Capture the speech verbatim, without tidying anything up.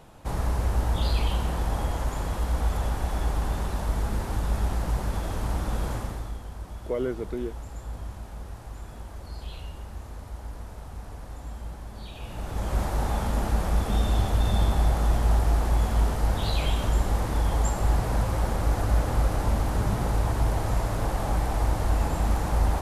¿Cuál es la tuya?